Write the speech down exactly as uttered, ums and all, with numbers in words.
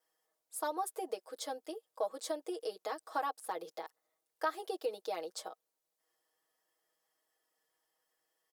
ସମସ୍ତେ ଦେଖୁଛନ୍ତି କହୁଛନ୍ତି ଏଇଟା ଖରାପ ଶାଢ଼ୀଟା, କାହିଁକି କିଣିକି ଆଣିଛ?